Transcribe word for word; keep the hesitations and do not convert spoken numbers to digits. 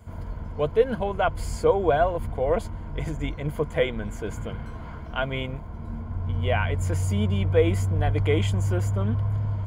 What didn't hold up so well, of course, is the infotainment system. I mean, yeah, it's a C D-based navigation system,